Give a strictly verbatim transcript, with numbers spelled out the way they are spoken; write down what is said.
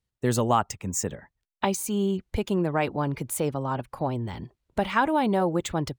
There's a lot to consider. I see. Picking the right one could save a lot of coin then. But how do I know which one to